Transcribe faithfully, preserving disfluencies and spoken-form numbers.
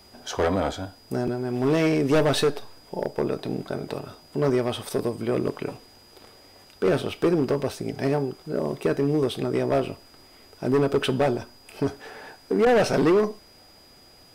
Σχολεμένος, ε. Ναι, ναι, ναι. Μου λέει, διάβασέ το. Πω, λέω, τι μου κάνει τώρα. Πού να διαβάσω αυτό το βιβλίο ολόκληρο. Πήγα στο σπίτι μου, το είπα στην γυναίκα μου, λέω, και τι μου έδωσε να διαβάζω. Αντί να παίξω μπάλα. Διάβασα λίγο.